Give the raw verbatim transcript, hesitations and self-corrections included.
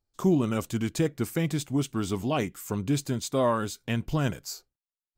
cool enough to detect the faintest whispers of light from distant stars and planets.